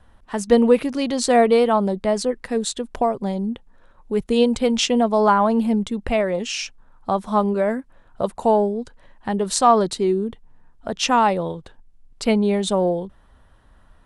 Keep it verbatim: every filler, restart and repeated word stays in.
has been wickedly deserted on the desert coast of Portland, with the intention of allowing him to perish, of hunger, of cold, and of solitude, a child, ten years old.